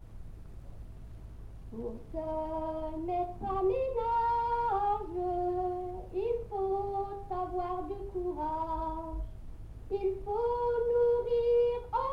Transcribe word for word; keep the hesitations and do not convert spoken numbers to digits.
Pour se mettre à ménage, il faut avoir du courage, il faut nourrir